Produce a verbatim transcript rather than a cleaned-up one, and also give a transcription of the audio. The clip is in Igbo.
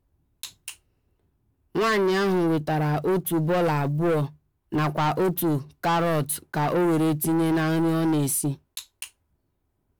Nwaanyị ahụ wetara otu bọọlụ abụọ nakwa otu karọt ka o were tinye na nri ọ na-esi.